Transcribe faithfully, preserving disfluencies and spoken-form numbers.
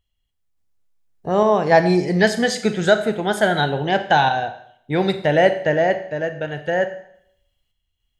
اه يعني الناس مسكت وزفته مثلا على الاغنيه بتاع يوم التلات تلات تلات بناتات.